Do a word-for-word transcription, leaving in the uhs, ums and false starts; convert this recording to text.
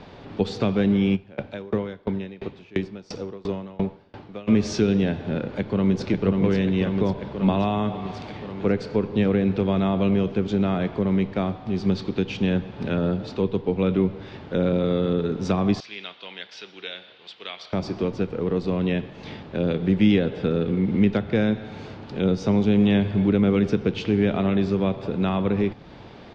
postavení euro jako měny, protože jsme s eurozónou velmi silně ekonomicky propojení jako malá, proexportně orientovaná, velmi otevřená ekonomika. Jsme skutečně z tohoto pohledu závislí na tom, jak se bude hospodářská situace v eurozóně vyvíjet. My také samozřejmě budeme velice pečlivě analyzovat návrhy